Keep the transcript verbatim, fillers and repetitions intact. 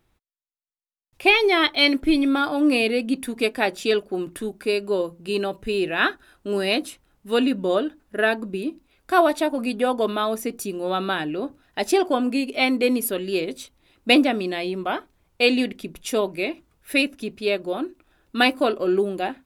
Kenya en piny ma ong'ere gi tuke kaachiel kuom tuke go gin opira, ng'wech, volleyball, rugby, ka wachako gi jogo ma oseting'owa malo. Achiel kuomgi en Dennis Oliech, Benjamin Ayimba, Eliud Kipchoge, Faith Kipyegon, Michael Olunga